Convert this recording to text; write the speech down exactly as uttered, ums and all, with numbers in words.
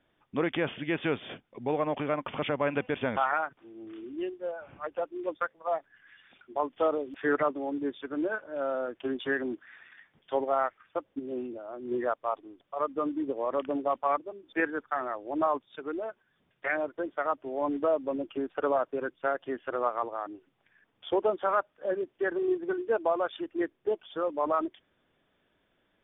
Нұреке, сізге сөз. Болған оқиғаны қысқаша баяндап берсеңіз. Енді айтатын болсақ, былтыр февралдың он бесі күні келіншегім жолға қысып, мен неге апардым. Роддом дейді ғой, роддомға апардым. Перзентхана он алтысы күні таңертең сағат онда бұны кесіріп операция кесіріп қалған. Содан сағат әдеттердің мезгілінде бала шетінеді деп, баланы